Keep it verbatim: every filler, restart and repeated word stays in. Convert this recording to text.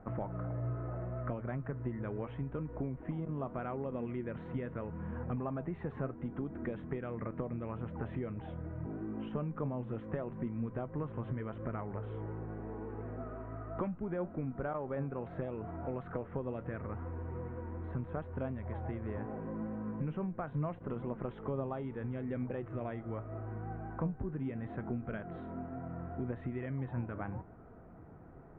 de foc. Que el gran cabdill de Washington confiï en la paraula del líder Seattle amb la mateixa certitud que espera el retorn de les estacions. Són com els estels d'immutables les meves paraules. Com podeu comprar o vendre el cel o l'escalfor de la terra? Se'ns fa estranya aquesta idea. No són pas nostres la frescor de l'aire ni el llambreig de l'aigua. Com podrien ésser comprats? Ho decidirem més endavant.